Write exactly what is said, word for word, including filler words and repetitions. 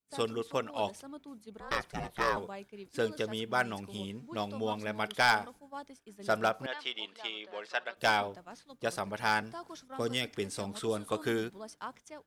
ส่วนหลุดพ้นออกจากภูเขาซึ่งจะมีบ้านหนองหินหนองม่วงและมัดก้าสำหรับเนื้อที่ดินที่บริษัทดังกล่าวจะสัมปทานก็แยกเป็นสองส่วนก็คือ